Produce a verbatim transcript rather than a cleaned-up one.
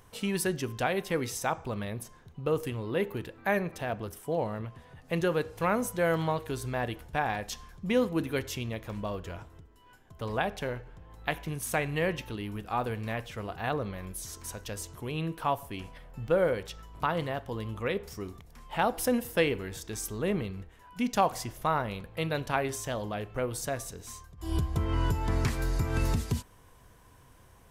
usage of dietary supplements, both in liquid and tablet form, and of a transdermal cosmetic patch built with Garcinia cambogia. The latter acting synergically with other natural elements such as green coffee, birch, pineapple and grapefruit, helps and favors the slimming, detoxifying and anti-cellulite processes.